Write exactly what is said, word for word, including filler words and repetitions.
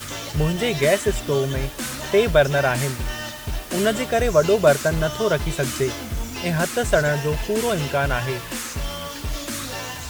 मुंहिंजे gas stove में टे बर्नर आहिनि। उन जे करे वॾो बर्तन नथो रखी सघिजे ऐं हथ सड़ण जो पूरो इम्कान आहे।